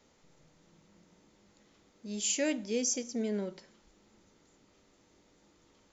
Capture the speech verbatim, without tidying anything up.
еще десять минут